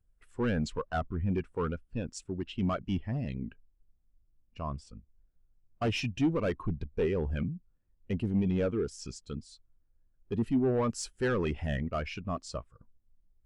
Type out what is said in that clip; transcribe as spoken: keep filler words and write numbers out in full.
friends were apprehended for an offence for which he might be hanged. Johnson. I should do what I could to bail him, and give him any other assistance, but if he were once fairly hanged, I should not suffer.